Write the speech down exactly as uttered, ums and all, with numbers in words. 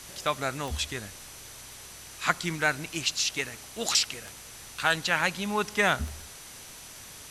Kitoblarni o'qish kerak. Hakimlarni eshitish kerak, o'qish kerak. Qancha hakim o'tgan?